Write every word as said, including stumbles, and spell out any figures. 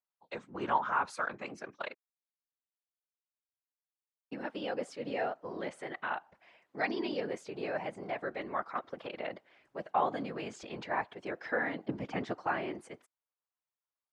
if we don't have certain things in place. You have a yoga studio, listen up. Running a yoga studio has never been more complicated. With all the new ways to interact with your current and potential clients, it's